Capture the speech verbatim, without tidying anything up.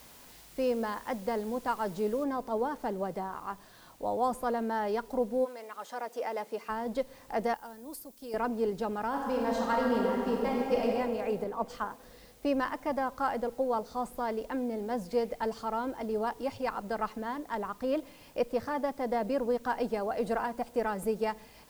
فيما أدى المتعجلون طواف الوداع. وواصل ما يقرب من عشرة آلاف حاج أداء نسك رمي الجمرات بمشعر منى في ثالث أيام عيد الأضحى، فيما أكد قائد القوى الخاصة لأمن المسجد الحرام اللواء يحيى عبد الرحمن العقيل اتخاذ تدابير وقائية وإجراءات احترازية